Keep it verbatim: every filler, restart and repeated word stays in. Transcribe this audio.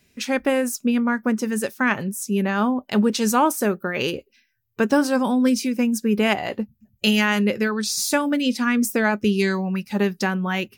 The trip is me and Mark went to visit friends, you know, and which is also great. But those are the only two things we did. And there were so many times throughout the year when we could have done like